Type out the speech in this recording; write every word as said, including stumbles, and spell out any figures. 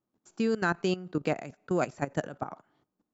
still nothing to get too excited about.